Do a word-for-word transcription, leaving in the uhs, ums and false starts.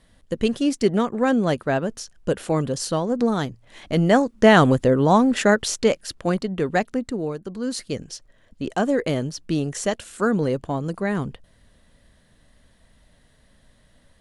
The Pinkies did not run like rabbits, but formed a solid line and knelt down with their long, sharp sticks pointed directly toward the Blueskins, the other ends being set firmly upon the ground.